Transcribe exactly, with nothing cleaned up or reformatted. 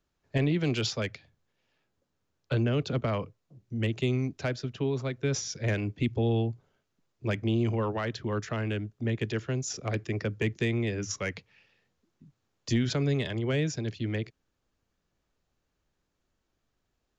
And even just like a note about making types of tools like this and people like me who are white who are trying to make a difference. I think a big thing is like do something anyways. And if you make